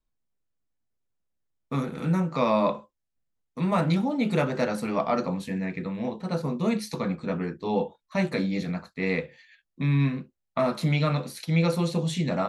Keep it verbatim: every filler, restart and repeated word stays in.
うん、なんか、まあ、日本に比べたらそれはあるかもしれないけども、ただそのドイツとかに比べると、はいかいいえじゃなくて、うん、あ、君がの、君がそうしてほしいなら、